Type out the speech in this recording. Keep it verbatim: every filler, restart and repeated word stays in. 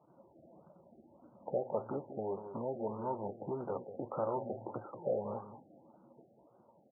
Как описывают много-много фильтров и коробок из хрома.